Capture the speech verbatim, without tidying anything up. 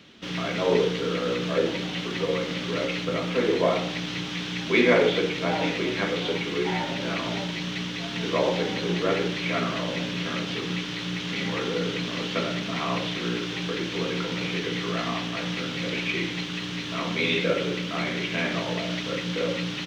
I know that there are arguments for going direct, but I'll tell you what, we've had a situation, I think we have a situation now developing that is rather general in terms of, I mean, where the, you know, the Senate and the House are pretty political and they get around, my turn as chief. Now, Meany does it, I understand all that, but uh,